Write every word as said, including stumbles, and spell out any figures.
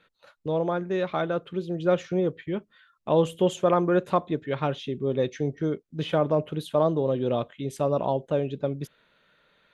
Normalde hala turizmciler şunu yapıyor. Ağustos falan böyle tap yapıyor her şeyi böyle. Çünkü dışarıdan turist falan da ona göre akıyor. İnsanlar altı ay önceden bir